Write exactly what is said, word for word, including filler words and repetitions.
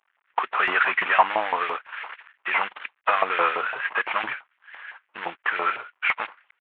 côtoyer régulièrement euh, des gens qui parlent euh, cette langue. Donc, euh, je pense